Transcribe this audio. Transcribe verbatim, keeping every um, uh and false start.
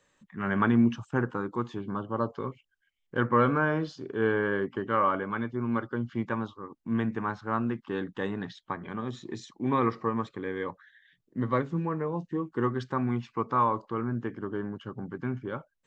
En Alemania hay mucha oferta de coches más baratos. El problema es eh, que, claro, Alemania tiene un mercado infinitamente más grande que el que hay en España, ¿no? Es, es uno de los problemas que le veo. Me parece un buen negocio, creo que está muy explotado actualmente, creo que hay mucha competencia,